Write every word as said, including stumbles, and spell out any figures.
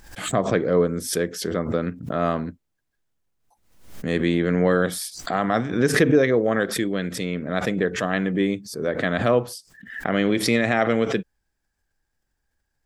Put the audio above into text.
off like oh and six or something. Um, maybe even worse. Um, I, this could be like a one or two win team, and I think they're trying to be, so that kind of helps. I mean, we've seen it happen with the